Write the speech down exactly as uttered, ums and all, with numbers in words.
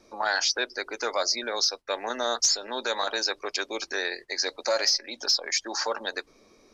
mai aștepte câteva zile, o săptămână, să nu demareze proceduri de executare silită sau, eu știu, forme de